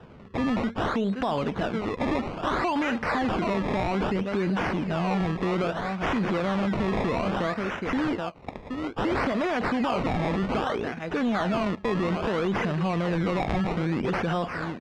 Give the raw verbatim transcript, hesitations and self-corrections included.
真的是粗暴的感觉，而且后面开始在抓一些电器，然后很多的细节慢慢推出来的时候，其实其实前面的粗暴感还是在的，就你好像被别人破了一层后，那个时候在安抚你的时候，